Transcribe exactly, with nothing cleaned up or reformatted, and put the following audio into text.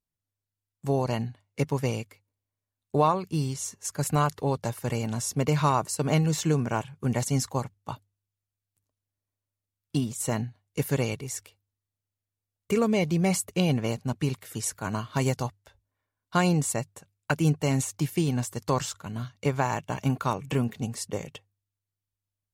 Våren är på väg och all is ska snart återförenas med det hav som ännu slumrar under sin skorpa. Isen är förrädisk. Till och med de mest envetna pilkfiskarna har gett upp, har insett att inte ens de finaste torskarna är värda en kall drunkningsdöd.